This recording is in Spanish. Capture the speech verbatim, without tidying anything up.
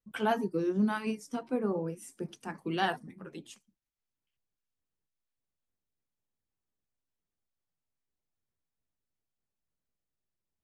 Clásico, es una vista, pero espectacular, mejor dicho.